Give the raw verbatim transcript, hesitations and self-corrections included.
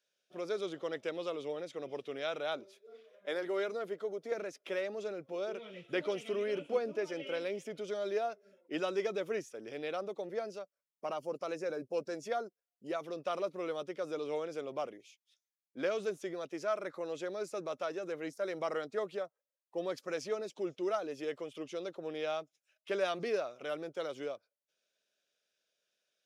procesos y conectemos a los jóvenes con oportunidades reales. En el gobierno de Fico Gutiérrez creemos en el poder de construir puentes entre la institucionalidad y las ligas de freestyle, generando confianza para fortalecer el potencial y afrontar las problemáticas de los jóvenes en los barrios. Lejos de estigmatizar, reconocemos estas batallas de freestyle en Barrio Antioquia como expresiones culturales y de construcción de comunidad que le dan vida realmente a la ciudad.